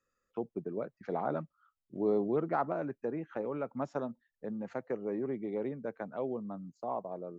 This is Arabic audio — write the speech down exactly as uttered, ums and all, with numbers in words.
توب دلوقتي في العالم. وارجع بقى للتاريخ هيقول لك مثلا ان فاكر يوري جاجارين ده كان اول من صعد على